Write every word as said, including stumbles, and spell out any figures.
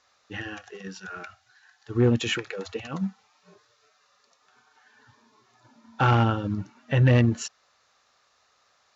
you have is uh, the real interest rate goes down. Um, and then